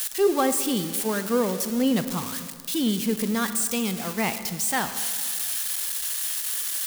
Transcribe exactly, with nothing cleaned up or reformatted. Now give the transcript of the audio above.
Who was he for a girl to lean upon, he who could not stand erect himself?